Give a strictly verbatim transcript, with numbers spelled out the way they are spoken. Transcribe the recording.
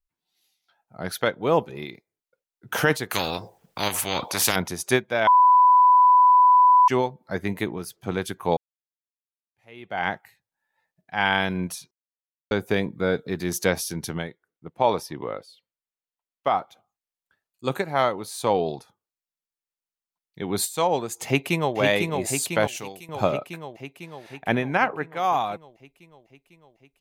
I expect will be critical of what DeSantis did there. I think it was political payback, and I think that it is destined to make the policy worse. But look at how it was sold. It was sold as taking away taking a taking special taking perk. Taking taking and in that regard,